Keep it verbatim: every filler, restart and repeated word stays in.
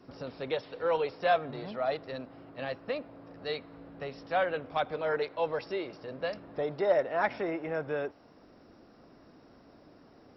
since, I guess, the early seventies, mm-hmm. right? And, and I think they, they started in popularity overseas, didn't they? They did. And actually, you know, the